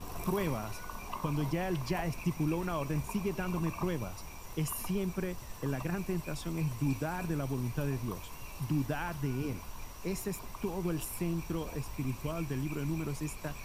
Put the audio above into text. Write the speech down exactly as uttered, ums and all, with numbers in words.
pruebas, cuando ya él ya estipuló una orden, sigue dándome pruebas. Es siempre, la gran tentación es dudar de la voluntad de Dios, dudar de Él. Ese es todo el centro espiritual del libro de Números, esta